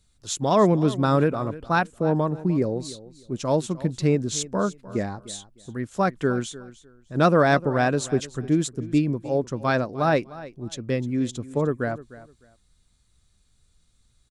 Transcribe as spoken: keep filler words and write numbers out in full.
The smaller one was mounted on a platform on wheels, which also contained the spark gaps, the reflectors, and other apparatus which produced the beam of ultraviolet light which had been used to photograph.